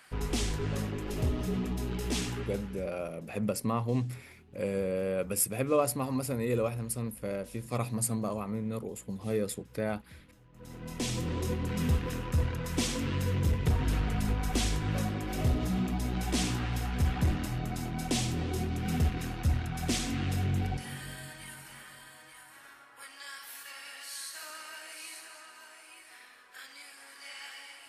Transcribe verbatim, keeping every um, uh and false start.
بجد آه، بحب اسمعهم. آه، بس بحب بقى اسمعهم مثلا ايه لو احنا مثلا في في فرح مثلا بقى وعاملين نرقص ونهيص وبتاع.